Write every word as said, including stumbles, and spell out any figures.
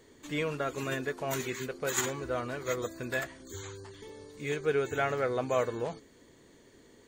തീ ഉണ്ടാക്കുന്നതിന്റെ കോൺക്രീറ്റിന്റെ പരുവം ഇതാണ്. വെള്ളത്തിന്റെ ഈ ഒരു പരുവത്തിലാണ് വെള്ളം പാടുള്ളൂ.